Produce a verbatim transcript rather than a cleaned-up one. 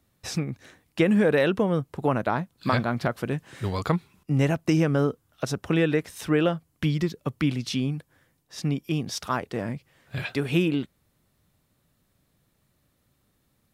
sådan, genhørte albumet på grund af dig. Mange ja. gange tak for det. You're welcome. Netop det her med, altså prøv lige at lægge Thriller, Beat It og Billie Jean sådan i en streg der, ikke? Ja. Det er jo helt